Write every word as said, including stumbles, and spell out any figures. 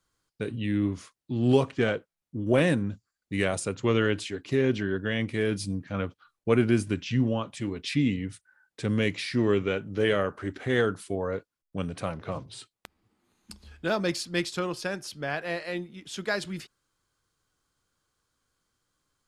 that you've looked at when the assets, whether it's your kids or your grandkids, and kind of what it is that you want to achieve to make sure that they are prepared for it when the time comes. No, it makes, makes total sense, Matt. And, and you, so guys, we've